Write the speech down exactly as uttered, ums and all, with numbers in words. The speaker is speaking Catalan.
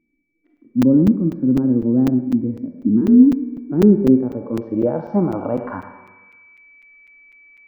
Volent conservar el govern de Septimània, van intentar reconciliar-se amb el rei Car.